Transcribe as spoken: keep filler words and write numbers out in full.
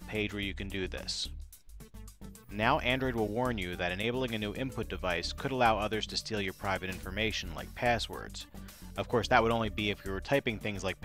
page where you can do this. Now Android will warn you that enabling a new input device could allow others to steal your private information like passwords. Of course, that would only be if you were typing things like